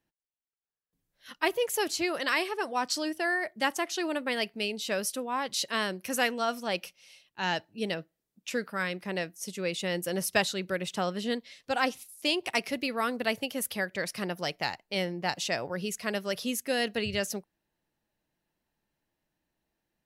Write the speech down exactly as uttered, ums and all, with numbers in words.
I think so too. And I haven't watched Luther. That's actually one of my like main shows to watch. Um, cause I love like, uh, you know, true crime kind of situations and especially British television. But I think I could be wrong, but I think his character is kind of like that in that show where he's kind of like, he's good, but he does some